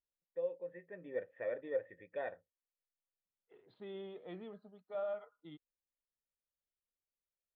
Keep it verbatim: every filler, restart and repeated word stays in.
Todo consiste en diver- saber diversificar. Eh, sí, es diversificar y